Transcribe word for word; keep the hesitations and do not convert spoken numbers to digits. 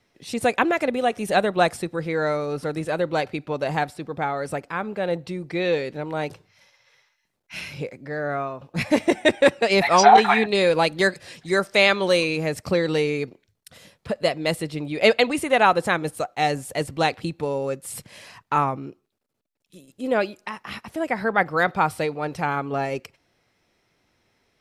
she's like, I'm not going to be like these other black superheroes or these other black people that have superpowers. Like, I'm going to do good. And I'm like, girl, if only you knew. Like, your your family has clearly put that message in you. And, and we see that all the time as as, as black people. It's, um, you know, I, I feel like I heard my grandpa say one time, like,